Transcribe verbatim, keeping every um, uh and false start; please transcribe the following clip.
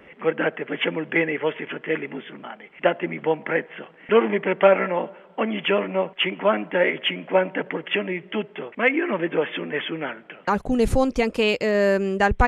Guardate, facciamo il bene ai vostri fratelli musulmani, datemi buon prezzo. Loro mi preparano ogni giorno cinquanta e cinquanta porzioni di tutto, ma io non vedo nessun, nessun altro. Alcune fonti anche eh, dal